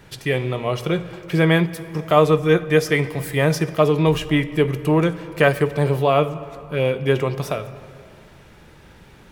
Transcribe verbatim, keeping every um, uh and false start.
este ano na mostra, precisamente por causa de, desse ganho de confiança e por causa do novo espírito de abertura que a F I U P tem revelado uh, desde o ano passado.